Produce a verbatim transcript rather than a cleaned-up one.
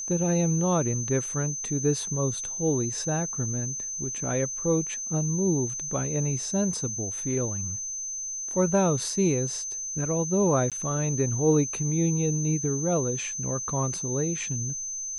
that I am not indifferent to this most holy sacrament, which I approach unmoved by any sensible feeling. For Thou seest that although I find in Holy Communion neither relish nor consolation,